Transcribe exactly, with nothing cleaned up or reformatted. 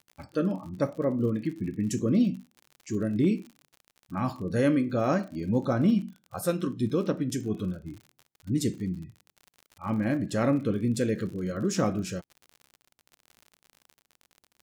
భర్తను అంతఃపురంలోనికి పిలిపించుకొని, చూడండి, నా హృదయం ఇంకా ఏమో కానీ అసంతృప్తితో తప్పించిపోతున్నది అని చెప్పింది. ఆమె విచారం తొలగించలేకపోయాడు షాదుషా.